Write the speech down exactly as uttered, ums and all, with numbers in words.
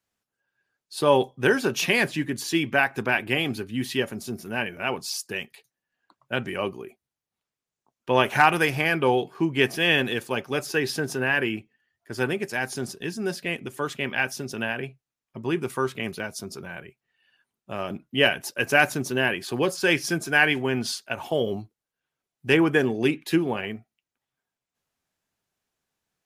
So there's a chance you could see back-to-back games of U C F and Cincinnati. That would stink. That'd be ugly. But, like, how do they handle who gets in if, like, let's say Cincinnati, because I think it's at Cincinnati. Isn't this game the first game at Cincinnati? I believe the first game's at Cincinnati. Uh, yeah, it's it's at Cincinnati. So let's say Cincinnati wins at home. They would then leap Tulane.